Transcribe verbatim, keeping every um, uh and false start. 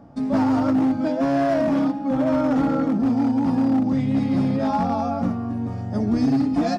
Remember who we are, and we can